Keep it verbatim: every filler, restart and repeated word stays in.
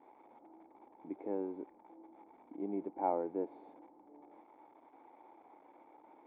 because you need to power this